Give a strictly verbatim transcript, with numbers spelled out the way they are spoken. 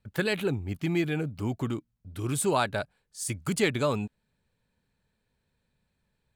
అథ్లెట్ల మితిమీరిన దూకుడు, దురుసు ఆట సిగ్గుచేటుగా ఉంది.